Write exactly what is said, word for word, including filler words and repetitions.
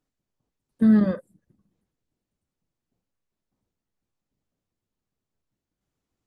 嗯